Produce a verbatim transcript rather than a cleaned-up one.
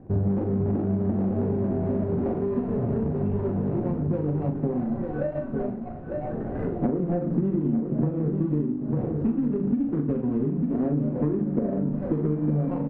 have C Ds, plenty of C Ds. C Ds and t-shirts, I believe, and free stuff.